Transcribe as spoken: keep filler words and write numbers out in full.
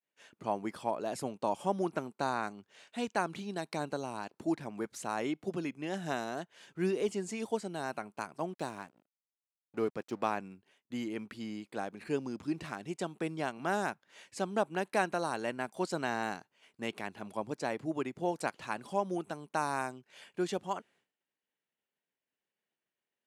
พร้อมวิเคราะห์และส่งต่อข้อมูลต่างๆให้ตามที่นักการตลาดผู้ทำเว็บไซต์ผู้ผลิตเนื้อหาหรือเอเจนซี่โฆษณาต่างๆต้องการโดยปัจจุบัน ดี เอ็ม พี กลายเป็นเครื่องมือพื้นฐานที่จำเป็นอย่างมากสำหรับนักการตลาดและนักโฆษณาในการทำความเข้าใจผู้บริโภคจากฐานข้อมูลต่างๆโดยเฉพาะ